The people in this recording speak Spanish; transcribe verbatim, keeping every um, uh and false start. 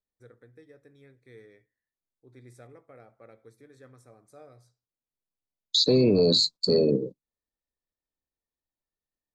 De repente ya tenían que utilizarla para, para cuestiones ya más avanzadas. Sí, este,